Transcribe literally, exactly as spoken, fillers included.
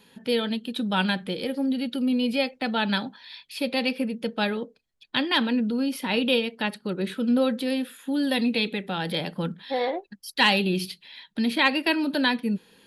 তে অনেক কিছু বানাতে, এরকম যদি তুমি নিজে একটা বানাও সেটা রেখে দিতে পারো। আর না মানে দুই সাইডে কাজ করবে, সুন্দর যে ওই ফুলদানি টাইপের পাওয়া যায় এখন, হ্যাঁ, স্টাইলিশ, মানে সে আগেকার মতো না কিন্তু